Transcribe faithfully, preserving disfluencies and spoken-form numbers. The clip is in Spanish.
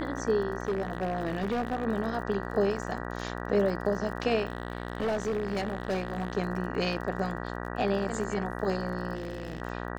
Sí, sí, bueno, por lo menos yo por lo menos aplico esa, pero hay cosas que la cirugía no puede, como quien dice, perdón, el ejercicio no puede,